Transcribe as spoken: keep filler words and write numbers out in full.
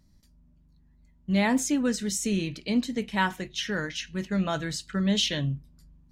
Nancy was received into the Catholic Church with her mother's permission.